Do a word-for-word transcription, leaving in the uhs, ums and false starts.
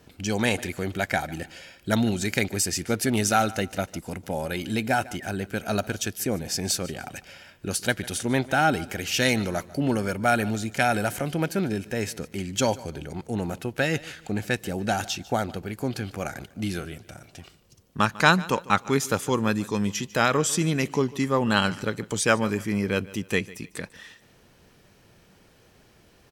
geometrico e implacabile. La musica in queste situazioni esalta i tratti corporei legati alle per- alla percezione sensoriale. Lo strepito strumentale, il crescendo, l'accumulo verbale e musicale, la frantumazione del testo e il gioco delle onomatopee con effetti audaci quanto per i contemporanei disorientanti. Ma accanto a questa forma di comicità, Rossini ne coltiva un'altra che possiamo definire antitetica.